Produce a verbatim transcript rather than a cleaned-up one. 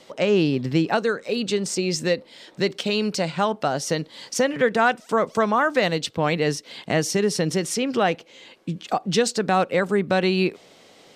aid, the other agencies that that came to help us. And Senator Dodd, from, from our vantage point as as citizens, it seemed like just about everybody